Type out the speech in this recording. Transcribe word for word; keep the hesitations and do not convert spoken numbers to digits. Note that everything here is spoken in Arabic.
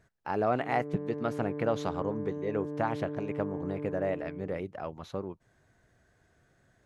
لو انا قاعد في البيت مثلا كده وسهران بالليل وبتاع، شغال لي كام اغنيه كده، رايق الامير عيد او مسار